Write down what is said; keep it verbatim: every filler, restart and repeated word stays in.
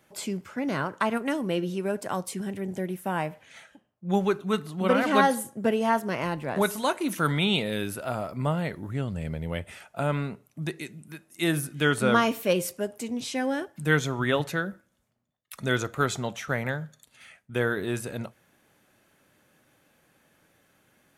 to print out. I don't know. Maybe he wrote to all two hundred thirty-five. Well, what, what, what but, he I, has, but he has my address. What's lucky for me is uh, my real name, anyway. Um, the, the, is there's a my Facebook didn't show up. There's a realtor. There's a personal trainer. There is an